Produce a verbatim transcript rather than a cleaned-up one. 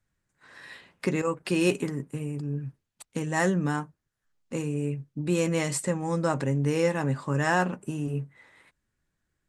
Creo que el, el- el alma eh, viene a este mundo a aprender, a mejorar